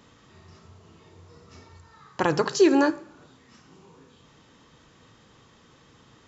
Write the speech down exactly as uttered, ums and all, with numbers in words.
продуктивно